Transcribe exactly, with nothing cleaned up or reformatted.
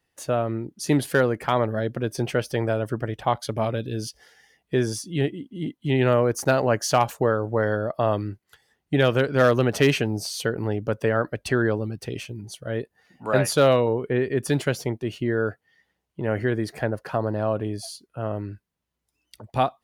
it um, seems fairly common, right? But it's interesting that everybody talks about it. Is is you you, you know, it's not like software where um, you know there there are limitations certainly, but they aren't material limitations, right? Right. And so it, it's interesting to hear, you know, hear these kind of commonalities um, pop